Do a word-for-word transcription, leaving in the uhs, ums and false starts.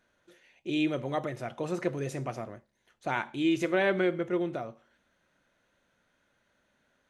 y me pongo a pensar cosas que pudiesen pasarme. O sea, y siempre me, me he preguntado,